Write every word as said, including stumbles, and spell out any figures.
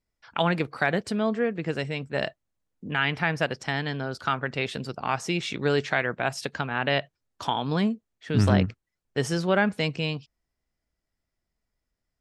I want to give credit to Mildred because I think that nine times out of ten in those confrontations with Aussie, she really tried her best to come at it calmly. She was mm-hmm. like, this is what I'm thinking.